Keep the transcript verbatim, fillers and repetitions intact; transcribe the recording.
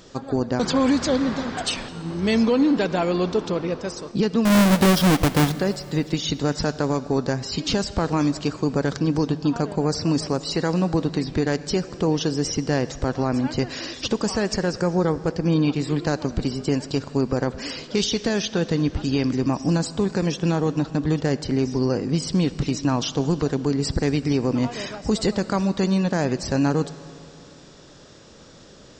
Я думаю, мы должны подождать две тысячи двадцатого года. Сейчас в парламентских выборах не будет никакого смысла. Все равно будут избирать тех, кто уже заседает в парламенте. Что касается разговоров об отмене результатов президентских выборов, я считаю, что это неприемлемо. У нас столько международных наблюдателей было. Весь мир признал, что выборы были справедливыми. Пусть это кому-то не нравится. Народ